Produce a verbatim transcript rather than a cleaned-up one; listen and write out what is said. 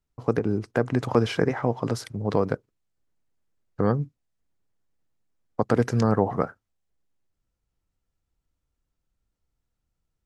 اخد التابلت واخد الشريحة واخلص الموضوع ده. تمام. فاضطريت ان انا اروح بقى.